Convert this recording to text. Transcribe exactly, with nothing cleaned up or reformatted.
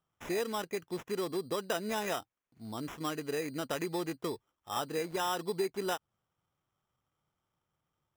Share market ಕುಸ್ತಿರೋದು ದೊಡ್ಡ ಅನ್ಯಾಯ. ಮನ್ಸ್ ಮಾಡಿದ್ರೆ ಇದನ್ನ ತಡಿಬೋದಿತ್ತು, ಆದ್ರೆ ಯಾರಿಗೂ ಬೇಕಿಲ್ಲ.